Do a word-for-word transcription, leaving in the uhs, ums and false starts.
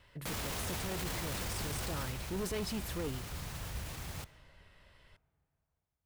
Advocate Sir Toby Curtis has died. He was eighty-three.